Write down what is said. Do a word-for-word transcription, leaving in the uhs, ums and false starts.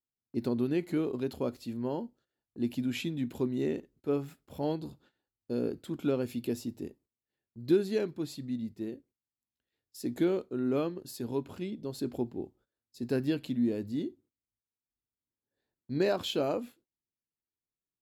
étant donné que rétroactivement, les kiddushin du premier peuvent prendre euh, toute leur efficacité. Deuxième possibilité, c'est que l'homme s'est repris dans ses propos. C'est-à-dire qu'il lui a dit « Me'arshav,